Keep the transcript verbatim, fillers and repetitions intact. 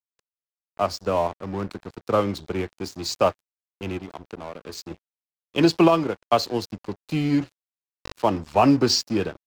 as daar 'n moontlike vertrouensbreuk tussen die stad en hierdie amptenare is nie. En dit is belangrik as ons die kultuur van wanbesteding